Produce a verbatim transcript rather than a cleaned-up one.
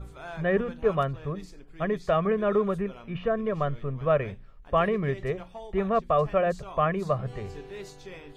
नैऋत्य मान्सून आणि तामिळनाडूमधील ईशान्य मान्सूनद्वारे पाणी मिळते तेव्हा पावसाळ्यात पाणी वाहते।